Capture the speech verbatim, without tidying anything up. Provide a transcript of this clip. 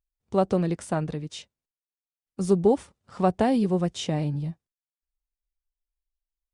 Платон Александрович. Зубов, хватая его в отчаянии.